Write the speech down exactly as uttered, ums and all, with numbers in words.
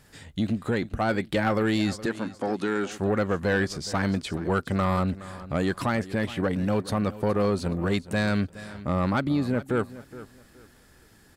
You can create private galleries, different folders for whatever various assignments you're working on. Uh, your clients can actually write notes on the photos and rate them. Um, I've been using it for